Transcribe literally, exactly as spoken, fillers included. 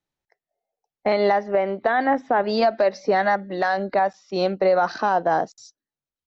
En las ventanas había persianas blancas siempre bajadas.